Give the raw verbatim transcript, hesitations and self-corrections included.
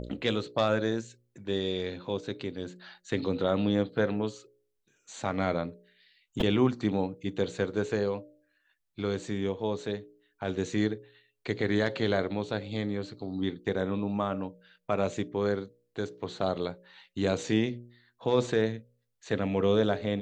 que los padres de José, quienes se encontraban muy enfermos, sanaran. Y el último y tercer deseo lo decidió José al decir que quería que la hermosa genio se convirtiera en un humano para así poder desposarla. Y así José se enamoró de la genio.